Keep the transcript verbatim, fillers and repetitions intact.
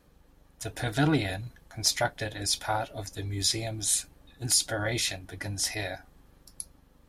The pavilion, constructed as part of the museum's inspiration begins here.